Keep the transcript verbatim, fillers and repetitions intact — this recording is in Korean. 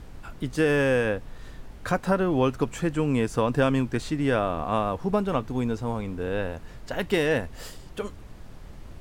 이제 카타르 월드컵 최종 예선 대한민국 대 시리아 아, 후반전 앞두고 있는 상황인데 짧게 좀